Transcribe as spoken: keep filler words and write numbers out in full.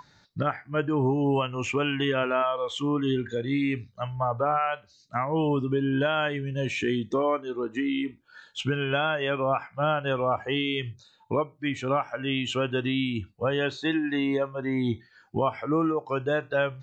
नहमदुहु व नुसल्ली अला रसूलिल करीम अम्मा बाद अऊज़ु बिल्लाहि मिनश शैतानिर रजीम बिस्मिल्लाहिर रहमानिर रहीम रब्बि इश्रह ली सदरी व यस्सिर ली अमरी वहलुल उक़दतम